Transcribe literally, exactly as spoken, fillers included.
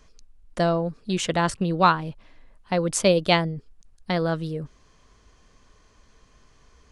Though you should ask me why, I would say again, I love you.